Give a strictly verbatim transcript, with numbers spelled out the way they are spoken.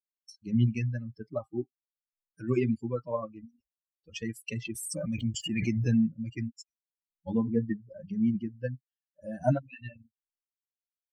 جميل جدا لما تطلع فوق. الرؤيه من فوق طبعا جميله، انت شايف كاشف اماكن كتيره جدا، اماكن الموضوع بجد بيبقى جميل جدا. انا